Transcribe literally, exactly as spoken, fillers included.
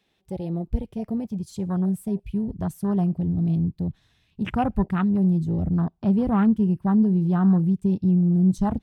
Perché, come ti dicevo, non sei più da sola in quel momento. Il corpo cambia ogni giorno. È vero anche che quando viviamo vite in un certo